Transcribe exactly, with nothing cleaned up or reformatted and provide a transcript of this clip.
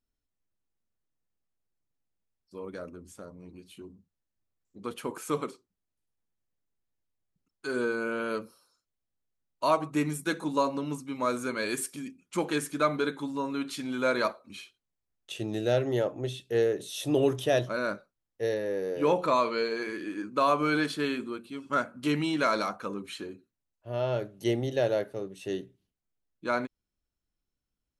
Zor geldi, bir saniye geçiyorum. Bu da çok zor. Ee, Abi denizde kullandığımız bir malzeme. Eski, çok eskiden beri kullanılıyor. Çinliler yapmış. Çinliler mi yapmış? Ee, şnorkel. Aynen. Ee, Yok abi. Daha böyle şey bakayım. Heh, gemiyle alakalı bir şey. ha, gemiyle alakalı bir şey. Yani